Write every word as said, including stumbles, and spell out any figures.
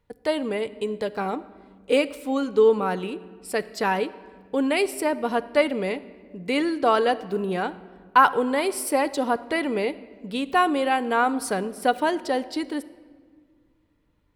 सत्तर में इंतकाम, एक फूल दो माली, सच्चाई, उन्नैस सए बहत्तरि में दिल दौलत दुनिया आ उन्नैस सए चौहत्तरि में गीता मेरा नाम सन सफल चलचित्र